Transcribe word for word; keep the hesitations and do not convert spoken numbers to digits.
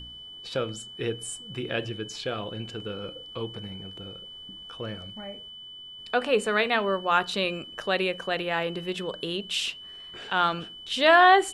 shoves its the edge of its shell into the opening of the clam. Right. Okay, so right now we're watching Colletia colletii individual H um, just